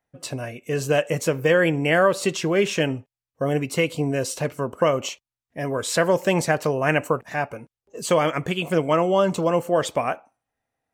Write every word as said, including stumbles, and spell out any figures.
tonight is that it's a very narrow situation where I'm going to be taking this type of approach and where several things have to line up for it to happen. So I'm, I'm picking for the one oh one to one oh four spot.